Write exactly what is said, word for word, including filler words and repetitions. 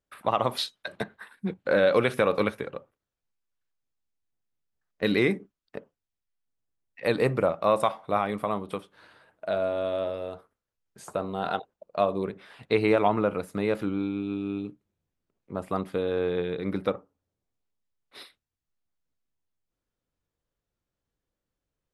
ما اعرفش. آه، قول لي اختيارات، قول لي اختيارات. الايه؟ الابره، اه صح، لا عيون فعلا ما بتشوفش. آه، استنى انا. اه دوري. ايه هي العمله الرسميه في ال... مثلا في انجلترا؟